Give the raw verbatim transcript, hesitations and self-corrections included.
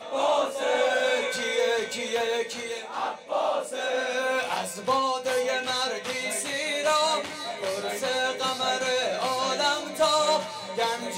عباسه کیه کیه کیه عباسه از باده مرگی سیرا قرص قمر عالم تا گنج